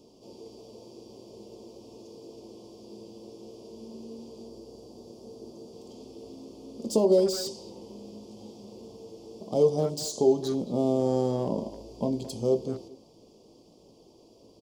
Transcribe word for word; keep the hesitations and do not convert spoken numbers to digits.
That's all, guys. I will have this code uh, on GitHub.